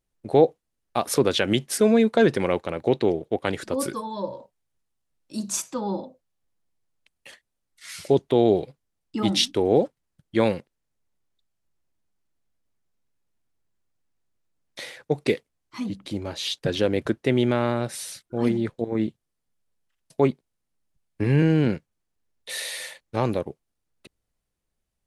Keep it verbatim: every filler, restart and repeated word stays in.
ご。あ、そうだ。じゃあみっつ思い浮かべてもらおうかな。ごと他に2 ごつ。といちとごといちよん。とよん。OK。はいきました。じゃあめくってみます。ほはいいほい。ほい。うーん。なんだろう。